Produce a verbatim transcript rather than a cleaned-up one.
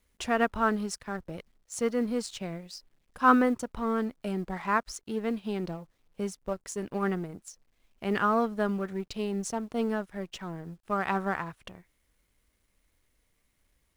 tread upon his carpet, sit in his chairs, comment upon, and perhaps even handle his books and ornaments, and all of them would retain something of her charm forever after.